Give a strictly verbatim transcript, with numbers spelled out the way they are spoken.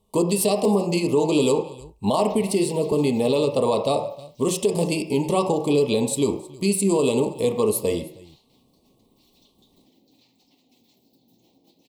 కొద్ది శాతం మంది రోగులలో మార్పిడి చేసిన కొన్ని నెలల తర్వాత పృష్ఠగతి ఇంట్రాకోక్యులర్ లెన్స్లు పీసీఓలను ఏర్పరుస్తాయి.